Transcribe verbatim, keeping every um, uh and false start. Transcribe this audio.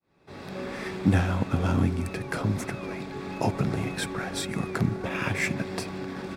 Now allowing you to comfortably, openly express your compassionate